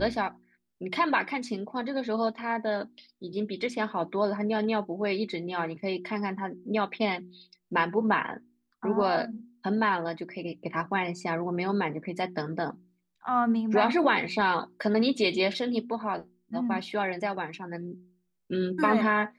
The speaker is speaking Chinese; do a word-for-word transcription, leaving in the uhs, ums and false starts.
的小，你看吧，看情况。这个时候他的已经比之前好多了，他尿尿不会一直尿，你可以看看他尿片满不满。如果哦很满了，就可以给给他换一下；如果没有满，就可以再等等。哦，明白。主要是晚上，可能你姐姐身体不好的话，嗯，需要人在晚上能嗯帮对，她